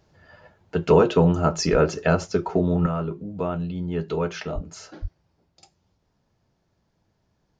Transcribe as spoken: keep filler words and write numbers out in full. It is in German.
Bedeutung hat sie als erste kommunale U-Bahn-Linie Deutschlands.